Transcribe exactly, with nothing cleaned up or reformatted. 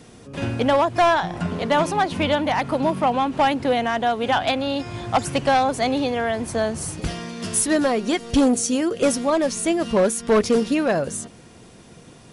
In the water, there was so much freedom that I could move from one point to another without any obstacles, any hindrances. Swimmer Yip Pin Siu is one of Singapore's sporting heroes.